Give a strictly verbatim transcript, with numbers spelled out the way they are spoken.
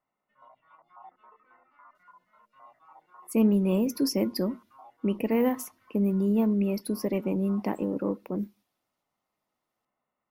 Se mi ne estus edzo, mi kredas, ke neniam mi estus reveninta Eŭropon.